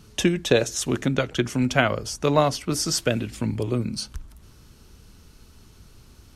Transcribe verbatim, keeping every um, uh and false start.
Two tests were conducted from towers, the last was suspended from balloons.